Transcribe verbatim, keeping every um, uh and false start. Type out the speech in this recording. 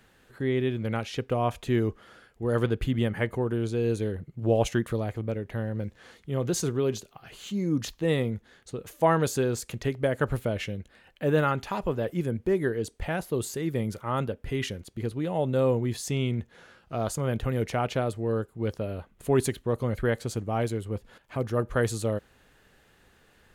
created and they're not shipped off to wherever the P B M headquarters is, or Wall Street for lack of a better term. And, you know, this is really just a huge thing so that pharmacists can take back our profession. And then on top of that, even bigger is pass those savings on to patients, because we all know, and we've seen uh, some of Antonio Chacha's work with uh, forty-six Brooklyn or three Access Advisors with how drug prices are